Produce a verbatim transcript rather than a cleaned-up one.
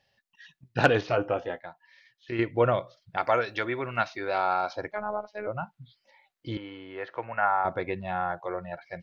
dar el salto hacia acá. Sí, bueno, aparte, yo vivo en una ciudad cercana a Barcelona y es como una pequeña colonia argentina